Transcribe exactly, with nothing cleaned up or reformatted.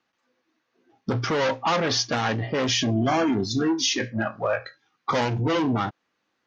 The pro-Aristide Haitian lawyers leadership network, called Wilma!